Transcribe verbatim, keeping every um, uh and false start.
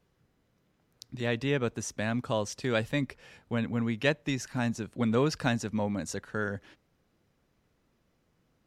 The idea about the spam calls too, I think when, when we get these kinds of, when those kinds of moments occur,